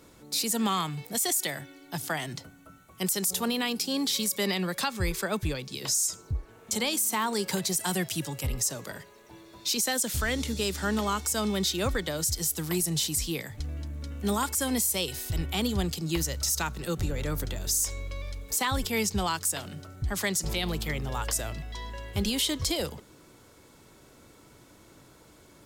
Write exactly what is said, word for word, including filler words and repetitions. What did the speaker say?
She's a mom, a sister, a friend. And since twenty nineteen, she's been in recovery for opioid use. Today, Sally coaches other people getting sober. She says a friend who gave her naloxone when she overdosed is the reason she's here. Naloxone is safe, and anyone can use it to stop an opioid overdose. Sally carries naloxone. Her friends and family carry naloxone. And you should too.